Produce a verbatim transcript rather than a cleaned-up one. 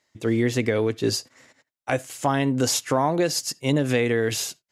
three years ago, which is I find the strongest innovators